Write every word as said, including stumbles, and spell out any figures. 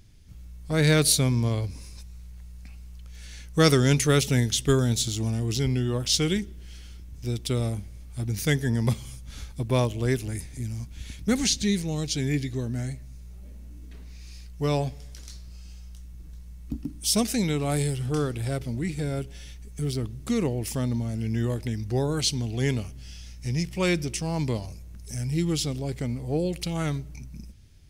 I had some uh, rather interesting experiences when I was in New York City that uh, I've been thinking about, about lately. You know, remember Steve Lawrence and Eydie Gormé? Well, something that I had heard happened. We had, it was a good old friend of mine in New York named Boris Molina, and he played the trombone. And he was a, like an old-time